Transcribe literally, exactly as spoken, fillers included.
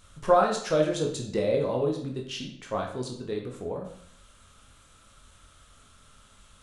Prized treasures of today always be the cheap trifles of the day before.